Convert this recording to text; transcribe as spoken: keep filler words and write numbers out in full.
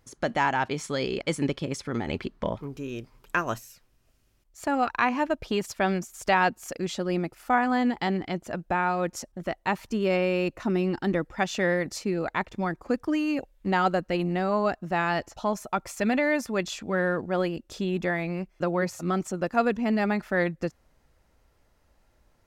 But that obviously isn't the case for many people. Indeed. Alice. So I have a piece from Stats Ushalee McFarlane, and it's about the F D A coming under pressure to act more quickly now that they know that pulse oximeters, which were really key during the worst months of the COVID pandemic for de-